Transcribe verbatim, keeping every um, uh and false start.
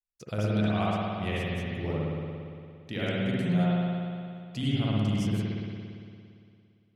also eine Art Märchenfiguren. Die alten Wikinger, die haben diese